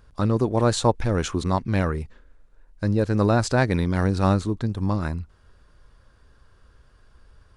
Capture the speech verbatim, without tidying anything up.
I know that what I saw perish was not Mary, and yet in the last agony Mary's eyes looked into mine.